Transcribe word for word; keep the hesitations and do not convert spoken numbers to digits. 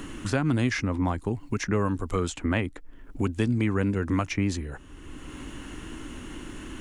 Examination of Michael, which Durham proposed to make, would then be rendered much easier.